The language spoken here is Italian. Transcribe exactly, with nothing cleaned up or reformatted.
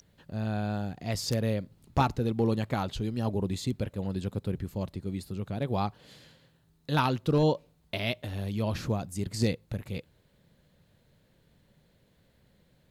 eh, essere parte del Bologna Calcio. Io mi auguro di sì, perché è uno dei giocatori più forti che ho visto giocare qua. L'altro è eh, Joshua Zirkzee, perché